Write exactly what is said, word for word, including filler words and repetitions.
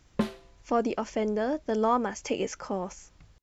for the offender the law must take its course